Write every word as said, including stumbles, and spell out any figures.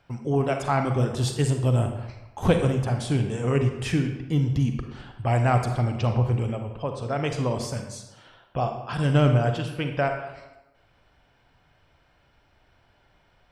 from all that time ago that just isn't gonna quit anytime soon. They're already too in deep by now to kind of jump off into another pod. So that makes a lot of sense. But I don't know, man. I just think that